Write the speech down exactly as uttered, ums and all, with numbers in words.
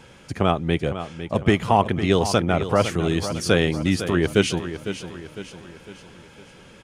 to come out and make a, a big honking deal, sending out a press release and saying these three officials.